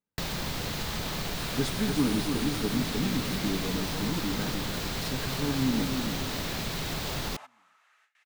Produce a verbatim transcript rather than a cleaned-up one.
Després d'una vista més de vint minuts de la Nacionalitat, s'acaba el moment.